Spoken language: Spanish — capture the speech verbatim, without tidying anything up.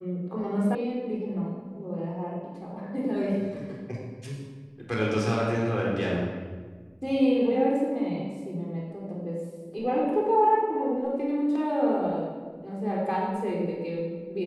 Como no está bien, dije no, lo voy a dejar y chao, y lo dejé. Pero entonces ahora tienes lo del piano. Sí, voy a ver si me, si me meto, tal vez. Igual creo que ahora como uno tiene mucha, no sé, alcance de que